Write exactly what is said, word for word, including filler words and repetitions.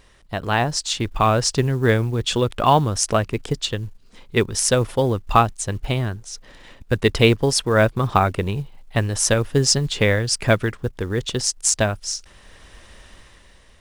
At last she paused in a room which looked almost like a kitchen. It was so full of pots and pans, but the tables were of mahogany, and the sofas and chairs covered with the richest stuffs.